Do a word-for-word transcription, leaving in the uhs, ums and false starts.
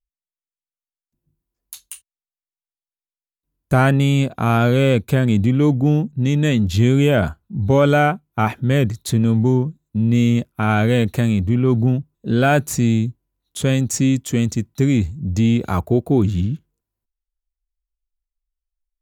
Ta ni ààrẹ kẹrìndínlógún ní Nàìjíríà? Bọ́lá Ahmed Tinubu ni ààrẹ kẹrìndínlógún láti twenty twenty-three di àkókò yìí.